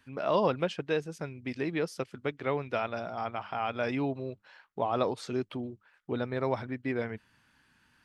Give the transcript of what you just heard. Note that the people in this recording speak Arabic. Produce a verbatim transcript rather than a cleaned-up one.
الم- اه المشهد ده اساسا بتلاقيه بيأثر في الباك جراوند على على على يومه وعلى اسرته، ولما يروح البيت بيبقى